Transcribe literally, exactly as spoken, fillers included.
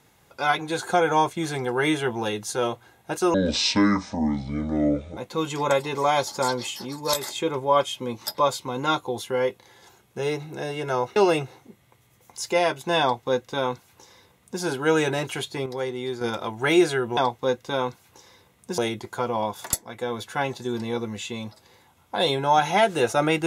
I can just cut it off using the razor blade, so that's a little safer, you know. I told you what I did last time. You guys should have watched me bust my knuckles, right? They, uh, you know, healing scabs now, but uh, this is really an interesting way to use a, a razor blade. But uh, this blade to cut off, like I was trying to do in the other machine. I didn't even know I had this. I made this